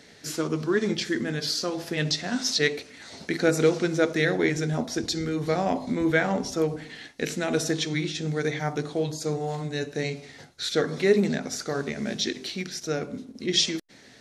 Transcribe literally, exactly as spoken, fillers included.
So the breathing treatment is so fantastic because it opens up the airways and helps it to move out, move out. So it's not a situation where they have the cold so long that they start getting that scar damage. It keeps the issue